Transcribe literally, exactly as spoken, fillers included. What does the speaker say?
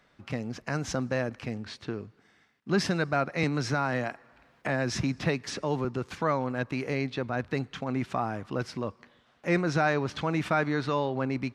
kings and some bad kings too. Listen about Amaziah as he takes over the throne at the age of, I think, twenty-five. Let's look. Amaziah was twenty-five years old when he became